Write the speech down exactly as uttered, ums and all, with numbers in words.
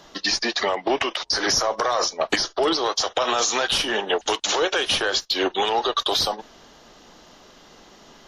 и действительно будут целесообразно использоваться по назначению. Вот в этой части много кто сомневается.